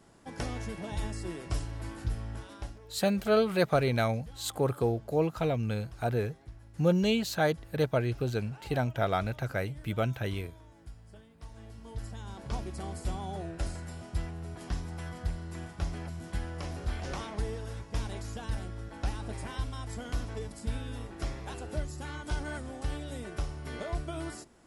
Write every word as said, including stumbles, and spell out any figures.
Central रेफारिनाव स्करखौ कल खालामनो आरो मोन्नै साइड रेफारिफोरजों थिरांथा लानो थाखाय बिबान थायो।